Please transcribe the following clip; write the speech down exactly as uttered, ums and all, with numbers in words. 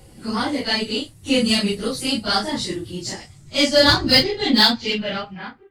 गुहार लगाई गई कि नियमित रूप से बाजार शुरू की जाए। इस दौरान विभिन्न नाग चेंबर ऑफ नाग